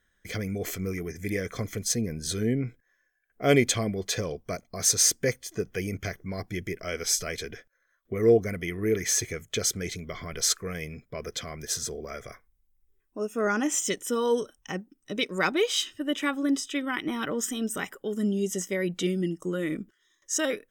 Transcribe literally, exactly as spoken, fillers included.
becoming more familiar with video conferencing and Zoom. Only time will tell, but I suspect that the impact might be a bit overstated. We're all going to be really sick of just meeting behind a screen by the time this is all over. Well, if we're honest, it's all a, a bit rubbish for the travel industry right now. It all seems like all the news is very doom and gloom. So